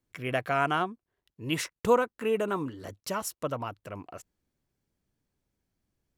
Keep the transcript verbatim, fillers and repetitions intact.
क्रीडकानां निष्ठुरक्रीडनं लज्जास्पदमात्रम् अस्ति।